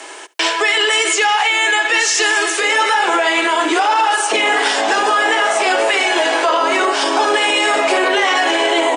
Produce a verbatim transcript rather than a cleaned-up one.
Release your inhibitions, feel the rain on your skin. No one else can feel it for you, only you can let it in.